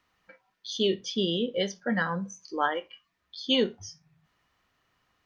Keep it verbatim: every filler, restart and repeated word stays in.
Qt is pronounced like cute.